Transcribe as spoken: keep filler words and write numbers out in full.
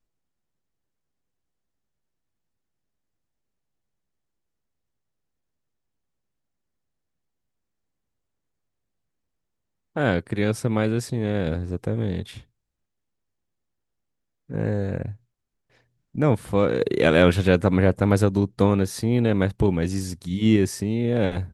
É, criança mais assim, é, exatamente. É. Não, fo- ela, ela já, já tá, já tá mais adultona assim, né? Mas, pô, mais esguia, assim, é.